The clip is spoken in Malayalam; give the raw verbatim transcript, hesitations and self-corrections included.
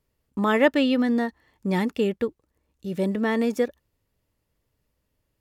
മഴ പെയ്യുമെന്ന് ഞാൻ കേട്ടു. Event manager